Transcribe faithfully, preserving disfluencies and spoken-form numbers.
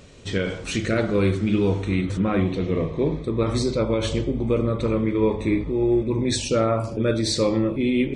W Chicago i w Milwaukee w maju tego roku to była wizyta właśnie u gubernatora Milwaukee, u burmistrza Madison i